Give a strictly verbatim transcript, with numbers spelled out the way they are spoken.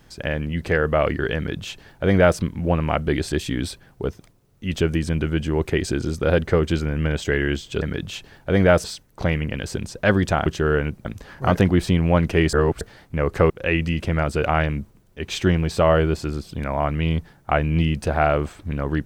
and you care about your image. I think that's one of my biggest issues with each of these individual cases is the head coaches and administrators just image. I think that's claiming innocence every time. Which are, right. I don't think we've seen one case where, you know, coach A D came out and said, I am extremely sorry. This is, you know, on me. I need to have, you know, re-